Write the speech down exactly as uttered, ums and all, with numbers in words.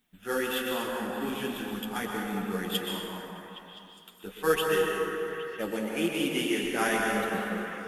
very strong conclusions in which I believe very strong. The first is that when A D D is diagnosed